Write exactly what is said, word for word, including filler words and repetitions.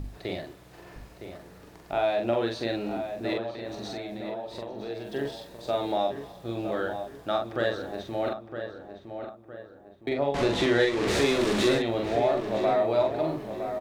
ten. ten. I noticed in the audience this evening also visitors, some of whom were not present this morning. Present this morning. We hope that you're able to feel the genuine warmth of our welcome.